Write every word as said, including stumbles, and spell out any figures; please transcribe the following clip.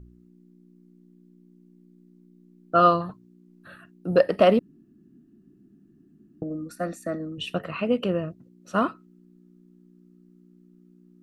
اه، ب... تقريبا مسلسل، مش فاكرة حاجة كده، صح؟